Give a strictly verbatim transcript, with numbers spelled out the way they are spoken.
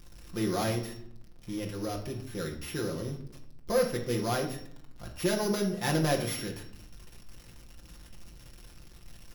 "Perfectly right," he interrupted very cheerily. "Perfectly right. A gentleman and a magistrate."